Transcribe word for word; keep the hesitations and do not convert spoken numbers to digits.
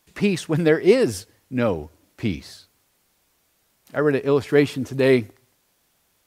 peace when there is no peace. I read an illustration today